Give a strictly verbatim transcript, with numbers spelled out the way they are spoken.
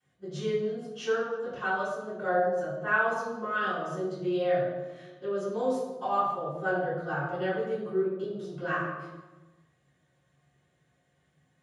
The gins chirped the palace and the gardens a thousand miles into the air. There was a most awful thunderclap, and everything grew inky black.